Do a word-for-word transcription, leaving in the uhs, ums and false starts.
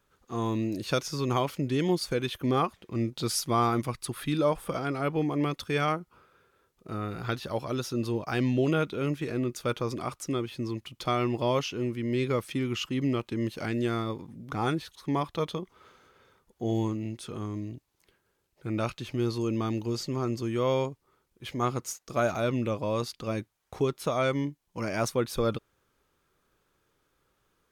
Ähm, ich hatte so einen Haufen Demos fertig gemacht und das war einfach zu viel auch für ein Album an Material. Äh, hatte ich auch alles in so einem Monat irgendwie, Ende zweitausendachtzehn habe ich in so einem totalen Rausch irgendwie mega viel geschrieben, nachdem ich ein Jahr gar nichts gemacht hatte. Und ähm, dann dachte ich mir so in meinem Größenwahn so, ja, ich mache jetzt drei Alben daraus, drei kurze Alben. Oder erst wollte ich sogar